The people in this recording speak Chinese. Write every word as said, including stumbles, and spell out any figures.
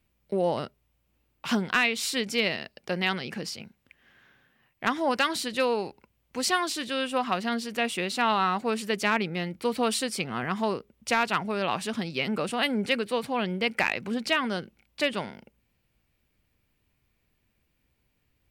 我很爱世界的那样的一颗心。然后我当时就不像是就是说好像是在学校啊或者是在家里面做错事情了，然后家长或者老师很严格说，哎，你这个做错了你得改，不是这样的这种